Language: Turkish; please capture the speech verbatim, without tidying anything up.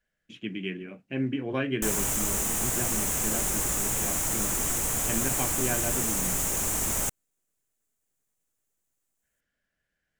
gibi geliyor. Hem bir olay geliyor başına orada. Hem de farklı yerlerde bulunuyor.